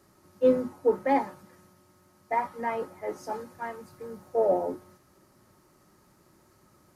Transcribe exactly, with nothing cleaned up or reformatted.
In Quebec, that night has sometimes been called